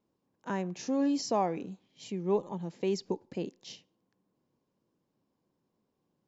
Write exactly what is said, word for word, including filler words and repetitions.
I'm truly sorry she wrote on her Facebook page